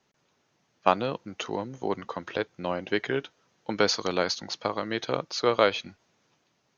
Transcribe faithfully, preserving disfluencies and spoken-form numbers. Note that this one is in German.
Wanne und Turm wurden komplett neu entwickelt, um bessere Leistungsparameter zu erreichen.